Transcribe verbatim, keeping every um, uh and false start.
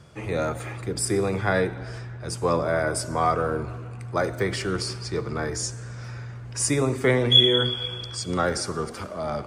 You have good ceiling height as well as modern light fixtures. So you have a nice ceiling fan here, some nice sort of uh,